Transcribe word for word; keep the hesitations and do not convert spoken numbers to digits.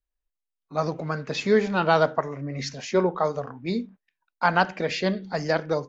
La documentació generada per l'administració local de Rubí ha anat creixent al llarg del temps.